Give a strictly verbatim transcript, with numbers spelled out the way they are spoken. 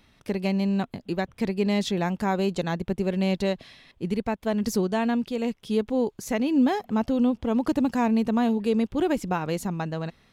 කරගෙන ඉවත් කරගෙන ශ්‍රී ලංකාවේ ජනාධිපතිවරණයට ඉදිරිපත් වන්නට සූදානම් කියලා කියපු සැනින්ම මතුවුණු ප්‍රමුඛතම කාරණේ තමයි ඔහුගේ මේ පුරවැසිභාවය සම්බන්ධ වන